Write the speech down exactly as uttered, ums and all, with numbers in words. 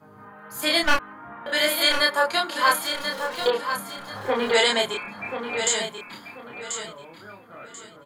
Senin böbreslerine takıyorum ki hasretine takıyorum ki hasretine seni göremedik. Seni göremedik. Seni göremedik.